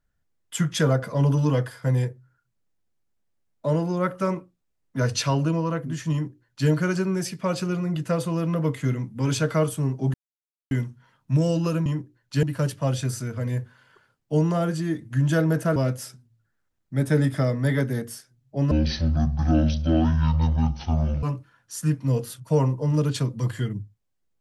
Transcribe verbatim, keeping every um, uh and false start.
Türkçe rock, Anadolu rock. Hani Anadolu rock'tan ya çaldığım olarak düşüneyim. Cem Karaca'nın eski parçalarının gitar sololarına bakıyorum. Barış Akarsu'nun o gün Moğollarım Cem birkaç parçası. Hani onun harici güncel metal var. Metallica, Megadeth, ondan sonra biraz daha yeni metal. Slipknot, Korn onlara çal- bakıyorum.